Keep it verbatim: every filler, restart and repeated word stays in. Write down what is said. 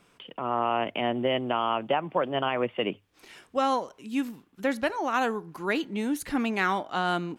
uh, and then uh, Davenport, and then Iowa City. Well, you've there's been a lot of great news coming out um,